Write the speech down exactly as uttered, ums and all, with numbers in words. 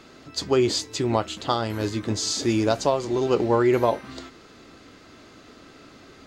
to waste too much time, as you can see. That's all I was a little bit worried about.